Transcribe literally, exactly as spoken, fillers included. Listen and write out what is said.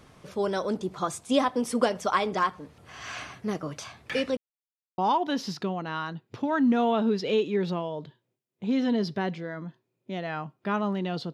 Und die Post. Sie hatten Zugang zu allen Daten. Na gut. Übrigens. All this is going on. Poor Noah, who's eight years old. He's in his bedroom. You know, God only knows what